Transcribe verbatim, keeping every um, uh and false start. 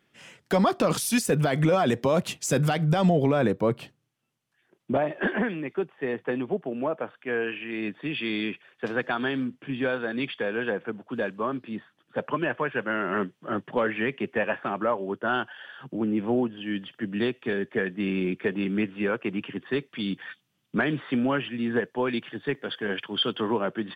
Comment t'as reçu cette vague-là à l'époque, cette vague d'amour-là à l'époque? Ben, écoute, c'était nouveau pour moi parce que j'ai, tu sais, j'ai, ça faisait quand même plusieurs années que j'étais là, j'avais fait beaucoup d'albums, puis c'est la première fois que j'avais un, un, un projet qui était rassembleur autant au niveau du, du public que, que des que des médias, que des critiques, puis même si moi je lisais pas les critiques parce que je trouve ça toujours un peu